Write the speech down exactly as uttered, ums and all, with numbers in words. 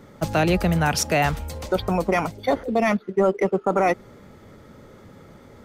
Наталья Каминарская. То, что мы прямо сейчас собираемся делать, это собрать